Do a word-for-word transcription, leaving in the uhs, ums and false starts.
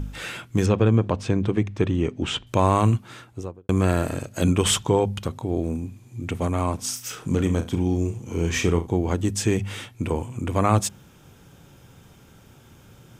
My zavedeme pacientovi, který je uspán, zavedeme endoskop, takovou dvanáct milimetrů širokou hadici do dvanáct.